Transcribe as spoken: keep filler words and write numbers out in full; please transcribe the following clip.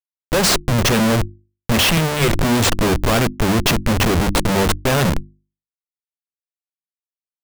Thus, in general, machinery is used for a product for which it contributes the most value.